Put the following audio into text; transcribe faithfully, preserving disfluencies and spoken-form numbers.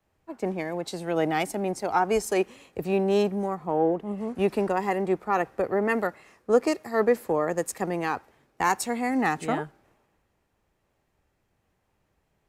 in here, which is really nice. I mean, so obviously, if you need more hold, mm-hmm. you can go ahead and do product. But remember, look at her before that's coming up. That's her hair natural. Yeah.